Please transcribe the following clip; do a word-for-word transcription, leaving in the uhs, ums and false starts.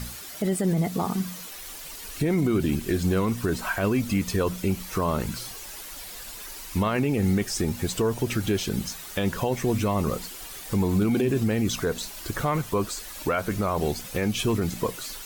It is a minute long. Kim Moody is known for his highly detailed ink drawings. Mining and mixing historical traditions and cultural genres, from illuminated manuscripts to comic books, graphic novels, and children's books.